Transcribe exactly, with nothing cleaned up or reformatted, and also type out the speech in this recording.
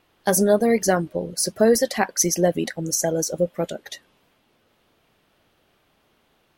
As another example, suppose a tax is levied on the sellers of a product.